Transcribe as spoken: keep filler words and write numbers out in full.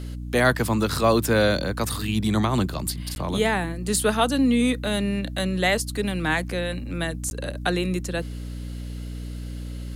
perken van de grote uh, categorieën die normaal in de krant zien vallen. Ja, dus we hadden nu een, een lijst kunnen maken met uh, alleen literatuur.